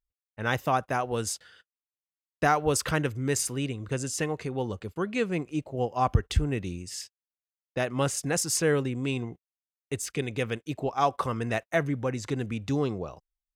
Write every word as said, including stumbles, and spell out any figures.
And I thought that was that was kind of misleading because it's saying, okay, well, look, if we're giving equal opportunities, that must necessarily mean it's going to give an equal outcome and that everybody's going to be doing well.